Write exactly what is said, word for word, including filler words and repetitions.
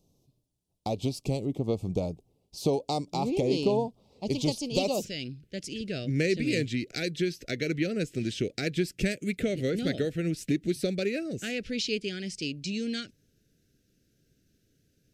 I just can't recover from that. So I'm archaical. Really? I think just, that's an ego that's, thing. That's ego. Maybe, Angie. I just, I got to be honest on the show. I just can't recover no. if my girlfriend would sleep with somebody else. I appreciate the honesty. Do you not